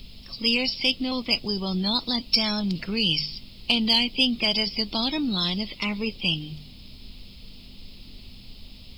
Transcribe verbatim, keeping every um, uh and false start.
clear signal that we will not let down Greece, and I think that is the bottom line of everything.